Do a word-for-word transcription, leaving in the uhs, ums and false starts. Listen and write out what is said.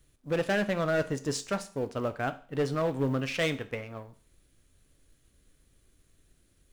But if anything on earth is distrustful to look at, it is an old woman ashamed of being old.